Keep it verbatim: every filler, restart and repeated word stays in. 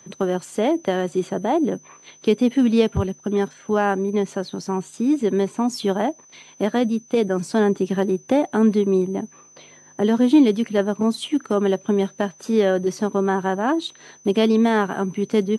controversée, Thérèse Isabelle, qui a été publiée pour la première fois en mille neuf cent soixante-six, mais censurée et rééditée dans son intégralité en deux mille. À l'origine, le duc l'avait conçu comme la première partie de son roman Ravage, mais Gallimard, amputé du